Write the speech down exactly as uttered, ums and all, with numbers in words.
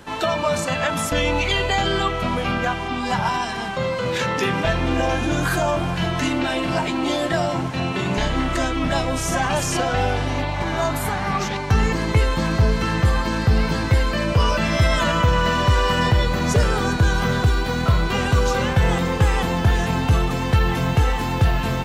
Có bao giờ em suy nghĩ đến lúc mình gặp lại, tim em là hư không, tim anh lạnh như đâu, bị ngăn cơn đau xa xôi. Làm sao